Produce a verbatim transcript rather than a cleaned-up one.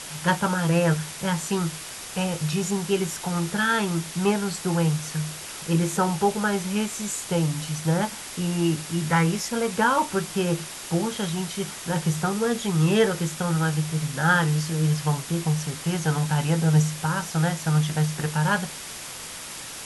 Gato amarelo é assim, é, dizem que eles contraem menos doença. Eles são um pouco mais resistentes, né? E, e daí isso é legal, porque, poxa, a gente, a questão não é dinheiro, a questão não é veterinário, isso eles vão ter com certeza, eu não estaria dando esse passo, né? Se eu não estivesse preparada.